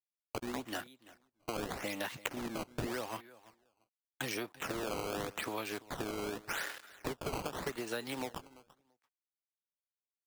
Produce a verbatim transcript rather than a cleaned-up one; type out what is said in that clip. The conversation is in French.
C'est une herculine pure. Je peux, euh, tu vois, je peux, je peux passer des animaux.